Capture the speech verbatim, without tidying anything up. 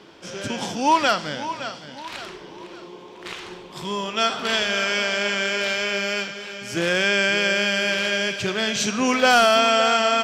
تو خونمه خونمه ذکرش رو لب